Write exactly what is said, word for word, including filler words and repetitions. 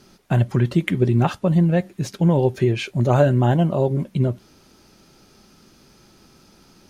Eine Politik über die Nachbarn hinweg ist uneuropäisch und daher in meinen Augen inakzeptabel.